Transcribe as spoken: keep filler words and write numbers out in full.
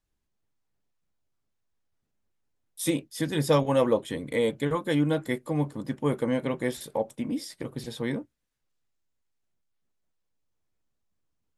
Sí, sí he utilizado alguna blockchain. Eh, creo que hay una que es como que un tipo de cambio, creo que es Optimis, creo que se has oído.